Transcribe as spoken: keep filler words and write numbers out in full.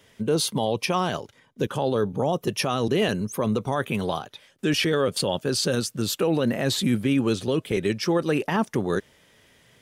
a small child. The caller brought the child in from the parking lot. The sheriff's office says the stolen S U V was located shortly afterward.